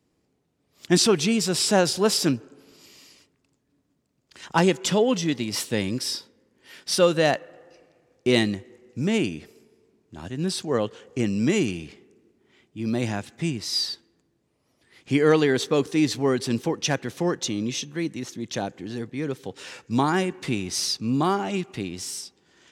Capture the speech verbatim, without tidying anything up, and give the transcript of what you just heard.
And so Jesus says, listen, I have told you these things so that in me, not in this world, in me, you may have peace. He earlier spoke these words in chapter fourteen. You should read these three chapters. They're beautiful. My peace, my peace